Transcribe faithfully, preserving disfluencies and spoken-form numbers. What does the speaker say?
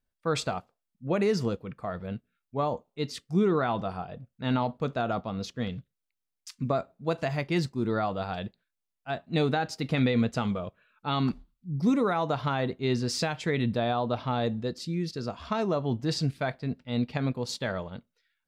First off, what is liquid carbon? Well, it's glutaraldehyde, and I'll put that up on the screen. But what the heck is glutaraldehyde? Uh, no, that's Dikembe Mutombo. Um, glutaraldehyde is a saturated dialdehyde that's used as a high-level disinfectant and chemical sterilant.